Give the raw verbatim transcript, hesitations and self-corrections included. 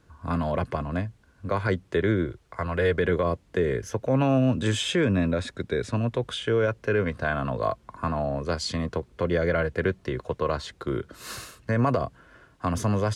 あのラッパーのねが入ってるあのレーベルがあって、そこのじゅっしゅうねんらしくて、その特集をやってるみたいなのがあの雑誌にと取り上げられてるっていうことらしく、でまだあのその雑